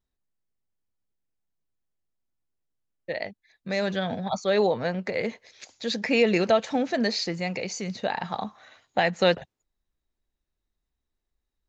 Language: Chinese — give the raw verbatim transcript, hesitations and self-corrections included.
对，没有这种文化，所以我们给就是可以留到充分的时间给兴趣爱好来做。